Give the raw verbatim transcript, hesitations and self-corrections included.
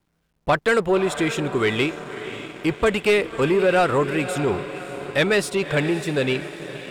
పట్టణ పోలీస్ స్టేషన్కు వెళ్లి ఇప్పటికే ఒలివెరా రోడ్రిగ్స్ను ఎంఎస్టీ ఖండించిందని,